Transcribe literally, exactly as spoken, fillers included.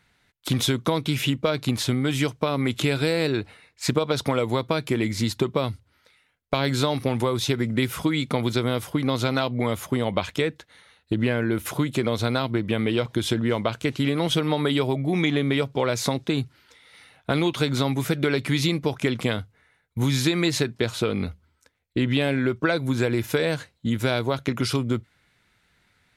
qui ne se quantifie pas, qui ne se mesure pas, mais qui est réelle. C'est pas parce qu'on la voit pas qu'elle n'existe pas. Par exemple, on le voit aussi avec des fruits. Quand vous avez un fruit dans un arbre ou un fruit en barquette, eh bien, le fruit qui est dans un arbre est bien meilleur que celui en barquette. Il est non seulement meilleur au goût, mais il est meilleur pour la santé. Un autre exemple, vous faites de la cuisine pour quelqu'un. Vous aimez cette personne. Eh bien, le plat que vous allez faire, il va avoir quelque chose de